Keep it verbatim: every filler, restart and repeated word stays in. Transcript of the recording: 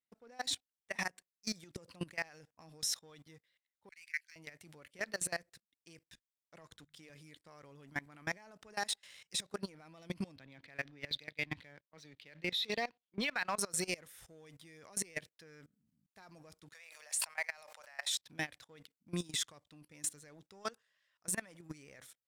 Tehát így jutottunk el ahhoz, hogy kollégánk Lengyel Tibor kérdezett, épp raktuk ki a hírt arról, hogy megvan a megállapodás, és akkor nyilván valamit mondania kellett Gulyás Gergelynek az ő kérdésére. Nyilván az az érv, hogy azért támogattuk végül ezt a megállapodást, mert hogy mi is kaptunk pénzt az é u-tól, az nem egy új érv.